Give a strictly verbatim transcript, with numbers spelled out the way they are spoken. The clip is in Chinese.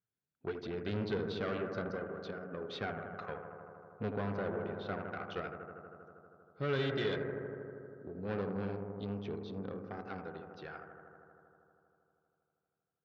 伟杰拎着宵夜站在我家楼下门口，目光在我脸上打转。喝了一点，我摸了摸因酒精而发烫的脸颊。